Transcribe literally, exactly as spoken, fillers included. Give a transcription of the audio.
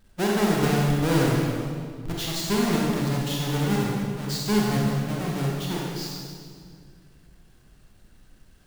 Then they ran away, but she still looked as if she were living and still had